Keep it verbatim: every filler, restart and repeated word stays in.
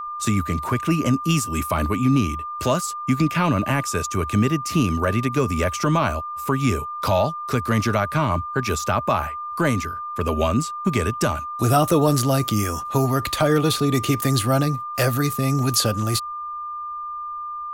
so you can quickly and easily find what you need. Plus, you can count on access to a committed team ready to go the extra mile for you. Call, click Grainger dot com, or just stop by. Grainger, for the ones who get it done. Without the ones like you, who work tirelessly to keep things running, everything would suddenly